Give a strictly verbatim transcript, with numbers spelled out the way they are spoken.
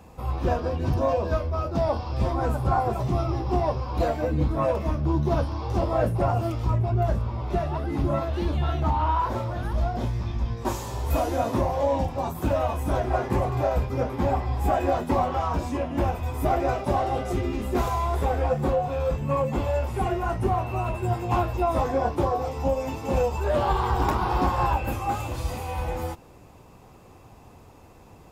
Bienvenido, hermano, ¿cómo estás? Bienvenido, Portugal, ¿cómo estás? Japonés, bienvenido a Israel. Ça y a toi au master, ça y a toi Pepe, ça y a toi l'ingénieur, ça y a toi l'utilisien, ça y a toi le nommé, ça y a toi Patrick, ça y a toi le Moïse.